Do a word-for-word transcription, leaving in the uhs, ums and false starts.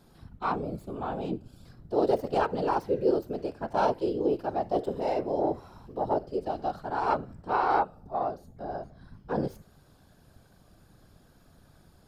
आमीन सुम्मा आमीन। तो जैसे कि आपने लास्ट वीडियोस में देखा था कि यूएई का वेदर जो है वो बहुत ही ज़्यादा ख़राब था और